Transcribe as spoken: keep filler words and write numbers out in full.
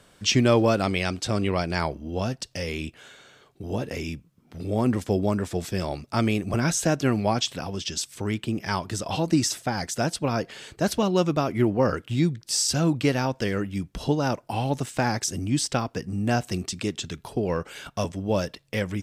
But you know what? I mean, I'm telling you right now, what a, what a wonderful, wonderful film. I mean, when I sat there and watched it, I was just freaking out because all these facts, that's what I, that's what I love about your work. You so get out there, you pull out all the facts and you stop at nothing to get to the core of what everything